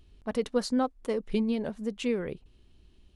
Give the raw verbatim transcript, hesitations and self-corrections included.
But it was not the opinion of the jury.